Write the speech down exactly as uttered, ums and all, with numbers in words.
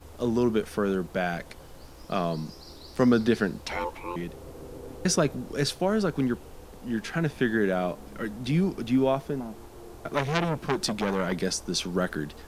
a little bit further back, um, from a different time period. It's like, as far as like when you're you're trying to figure it out, or do you do you often, like, how do you put together, I guess, this record?